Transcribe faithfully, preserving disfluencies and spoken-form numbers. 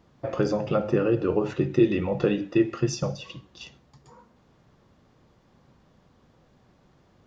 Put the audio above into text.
Elle présente l'intérêt de refléter les mentalités pré-scientifiques.